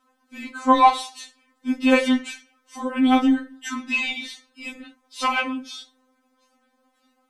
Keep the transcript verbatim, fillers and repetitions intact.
They crossed the desert for another two days in silence.